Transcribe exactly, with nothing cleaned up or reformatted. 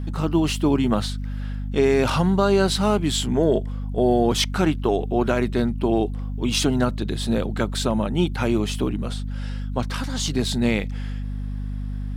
稼働しております。えー、販売やサービスもしっかりと代理店と一緒になってですね、お客様に対応しております。まあ、ただしですね、